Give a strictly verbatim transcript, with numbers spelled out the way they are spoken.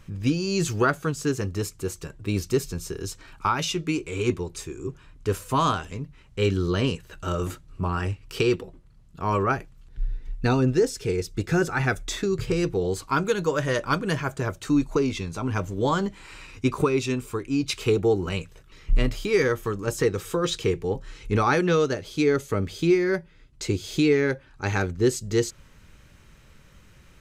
these references and dis distant, these distances, I should be able to define a length of my cable. All right. Now in this case, because I have two cables, I'm going to go ahead, I'm going to have to have two equations. I'm going to have one equation for each cable length. And here for, let's say, the first cable, you know, I know that here from here to here, I have this distance.